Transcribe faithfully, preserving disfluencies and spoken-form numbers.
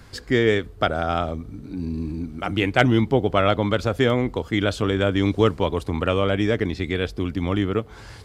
Es que para mm, ambientarme un poco para la conversación, cogí La soledad de un cuerpo acostumbrado a la herida, que ni siquiera es tu último libro,